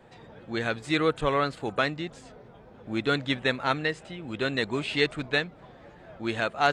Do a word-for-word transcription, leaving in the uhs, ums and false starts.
We have zero tolerance for bandits. We don't give them amnesty. We don't negotiate with them. We have